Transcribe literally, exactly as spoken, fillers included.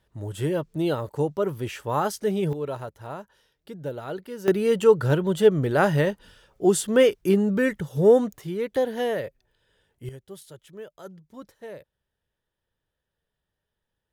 मुझे अपनी आँखों पर विश्वास नहीं हो रहा था कि दलाल के ज़रिए जो घर मुझे मिला है उसमें इनबिल्ट होम थिएटर है। यह तो सच में अद्भुत है!